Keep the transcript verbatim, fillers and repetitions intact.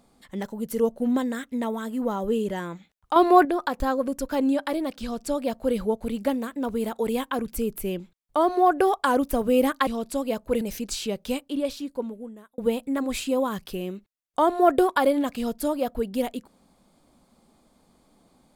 na kũgitĩrwo kumana na wagi wa wĩra. O mũndũ atagũthutũkanio arĩ na kĩhoto gĩa kũrĩhwo kũringana na wĩra ũrĩa arutĩte. O mũndũ aruta wĩra arĩ kĩhoto gĩa kũrĩhwo benefits ciake iria cikũmũguna we na mũciĩ wake. O mũndũ arĩ na kĩhoto gĩa kũingĩra